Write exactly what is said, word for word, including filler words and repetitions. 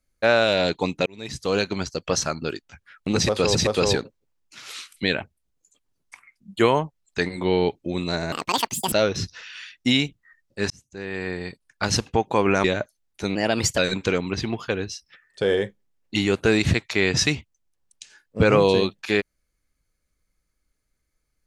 a contar una historia que me está pasando ahorita, una ¿Qué pasó? situación, ¿Qué pasó? situación. Mira, yo tengo una pareja, pues, ya sabes, y este, hace poco hablamos de tener amistad entre hombres y mujeres, Sí. y yo te dije que sí, Ujú, pero sí. que